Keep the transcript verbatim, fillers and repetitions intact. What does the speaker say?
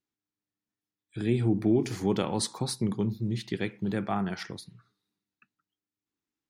Rehoboth wurde aus Kostengründen nicht direkt mit der Bahn erschlossen.